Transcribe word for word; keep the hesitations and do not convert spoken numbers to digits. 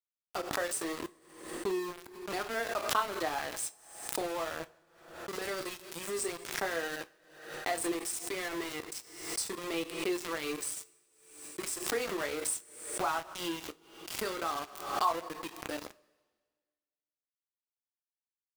a person who never apologized for literally using her as an experiment to make his race the supreme race while he killed off all of the people that